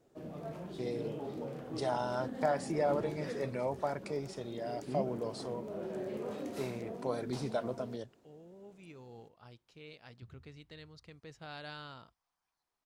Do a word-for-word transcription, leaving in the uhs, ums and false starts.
que ya casi abren es- el nuevo parque y sería fabuloso eh, poder visitarlo también. Obvio, hay que, ay, yo creo que sí tenemos que empezar a,